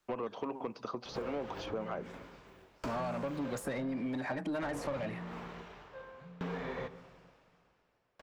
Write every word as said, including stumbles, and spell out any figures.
مره ادخله كنت دخلت السينما وما كنتش فاهم حاجه. اه انا برضو، بس يعني من الحاجات اللي انا عايز اتفرج عليها.